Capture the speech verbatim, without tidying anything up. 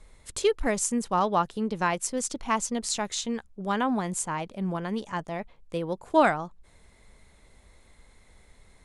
If two persons while walking divide so as to pass an obstruction, one on one side and one on the other, they will quarrel.